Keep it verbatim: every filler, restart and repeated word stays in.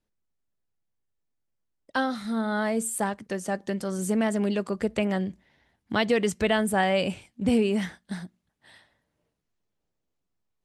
Ajá, exacto, exacto. Entonces se me hace muy loco que tengan mayor esperanza de, de vida.